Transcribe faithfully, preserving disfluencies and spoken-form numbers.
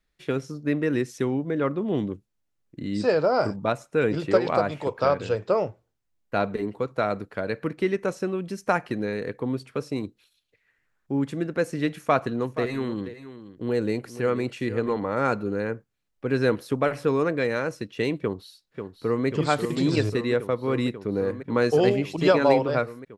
chances do Dembélé ser o melhor do mundo. E por Será? Ele bastante, tá, eu ele tá bem acho, cotado já cara. então? Tá bem cotado, cara. É porque ele tá sendo o destaque, né? É como se, tipo assim, o time do P S G, de fato, ele não tem um, um elenco extremamente renomado, né? Por exemplo, se o Barcelona ganhasse Champions, provavelmente o Isso que eu quis Rafinha dizer. seria favorito, né? Mas a Ou gente o tem, além Yamal, do né? Rafinha.